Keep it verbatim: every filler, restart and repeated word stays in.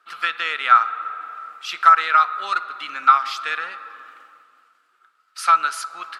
vederea și care era orb din naștere, s-a născut